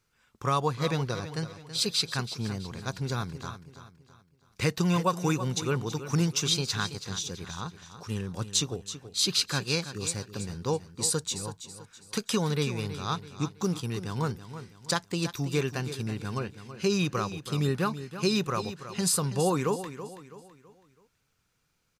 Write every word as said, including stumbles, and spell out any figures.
브라보 해병대 같은 씩씩한 군인의 노래가 등장합니다. 대통령과 고위공직을 모두 군인 출신이 장악했던 시절이라 군인을 멋지고 씩씩하게 묘사했던 면도 있었지요. 특히 오늘의 유행가 육군 기밀병은 짝대기 두 개를 단 기밀병을 헤이 브라보 기밀병 헤이 브라보 핸섬 보이로